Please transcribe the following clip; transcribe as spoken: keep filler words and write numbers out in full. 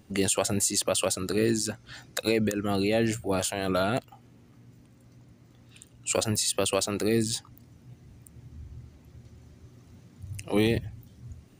gen soixante-six par soixante-treize. Très bel mariage poisson là. soixante-six par soixante-treize. Oui.